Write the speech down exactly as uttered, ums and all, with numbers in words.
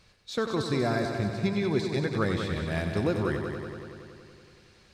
Circle C I's continuous integration and delivery.